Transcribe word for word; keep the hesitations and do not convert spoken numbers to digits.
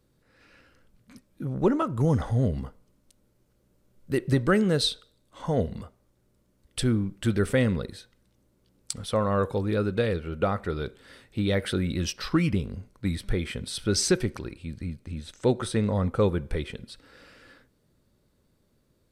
What about going home? They they bring this home to to their families. I saw an article the other day. There was a doctor that he actually is treating these patients specifically. He, he he's focusing on COVID patients.